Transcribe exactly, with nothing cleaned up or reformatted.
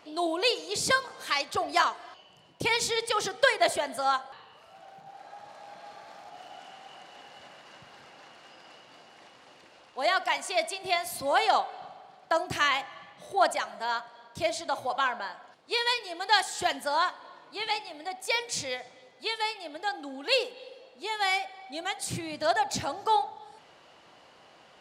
努力一生还重要。天师就是对的选择。我要感谢今天所有登台获奖的天师的伙伴们，因为你们的选择，因为你们的坚持，因为你们的努力，因为你们取得的成功。